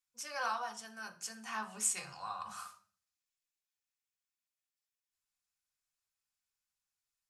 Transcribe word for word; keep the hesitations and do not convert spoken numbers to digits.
这个老板真的真太不行了。